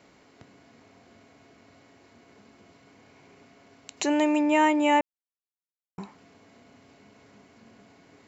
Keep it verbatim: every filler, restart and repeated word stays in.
ты на меня не обиделся